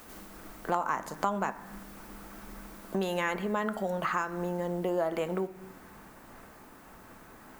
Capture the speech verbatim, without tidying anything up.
เราอาจจะต้องแบบมีงานที่มั่นคงทำมีเงินเดือนเลี้ยงดู